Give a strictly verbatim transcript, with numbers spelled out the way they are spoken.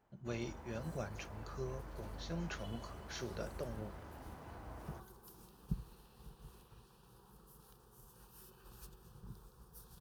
为圆管虫科拱胸虫属的动物。